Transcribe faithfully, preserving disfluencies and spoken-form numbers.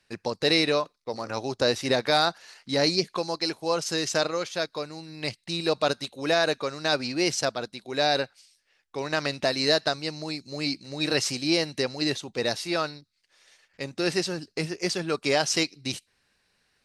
el potrero, como nos gusta decir acá, y ahí es como que el jugador se desarrolla con un estilo particular, con una viveza particular, con una mentalidad también muy, muy, muy resiliente, muy de superación. Entonces eso es, es- eso es lo que hace distinto